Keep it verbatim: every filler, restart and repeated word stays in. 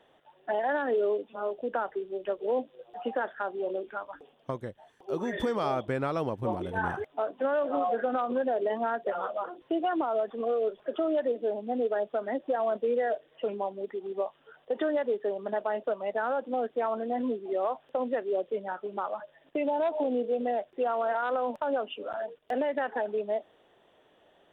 အဲအဲ့ဒါတွေကိုကုသပေးဖို့တော့ကိုအဓိကထားပြီးလုပ်တာပါဟုတ်ကဲ့အခုဖွင့်မှာဘယ်နားလောက်မှာဖွင့်မှာလဲခင်ဗျကျွန်တော်တို့အခုဒီကောင်မျိုးနဲ့လမ်း၅၀ပါပါဒီကမှာတော့ကျွန်တော်တို့တချို့ရက်တွေဆိုရင်ညနေပိုင်းဖွင့်မယ်ဆရာဝန်ပေးတဲ့ချိန်မှမူတည်ပြီးပေါ့တချို့ရက်တွေဆိုရင်မနက်ပိုင်းဖွင့်မယ်ဒါတော့ကျွန်တော်တို့ဆရာဝန်နဲ့နှီးပြီးတော့သုံးဖြတ်ပြီးတော့ပြင်ညာပေးမှာပါဒီကတော့ကိုနေပေးမဲ့ဆရာဝန်အားလုံး၆ယောက်ရှိပါတယ်အလဲကြထိုင်ပေးမဲ့